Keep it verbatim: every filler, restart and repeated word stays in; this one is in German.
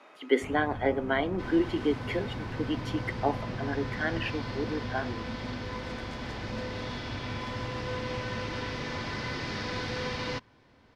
die bislang allgemeingültige Kirchenpolitik auf amerikanischem Boden an.